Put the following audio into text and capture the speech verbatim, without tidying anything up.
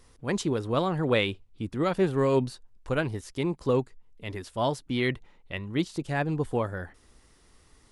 When she was well on her way, he threw off his robes, put on his skin cloak and his false beard, and reached the cabin before her.